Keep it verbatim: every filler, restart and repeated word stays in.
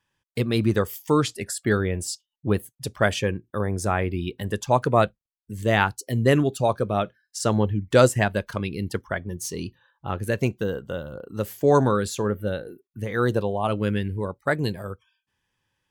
it may be their first experience with depression or anxiety, and to talk about that. And then we'll talk about someone who does have that coming into pregnancy. Because uh, I think the the the former is sort of the the area that a lot of women who are pregnant are